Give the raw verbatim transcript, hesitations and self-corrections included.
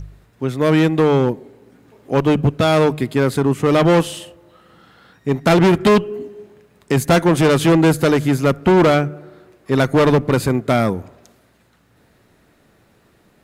Pues no habiendo otro diputado que quiera hacer uso de la voz, en tal virtud está a consideración de esta legislatura el acuerdo presentado.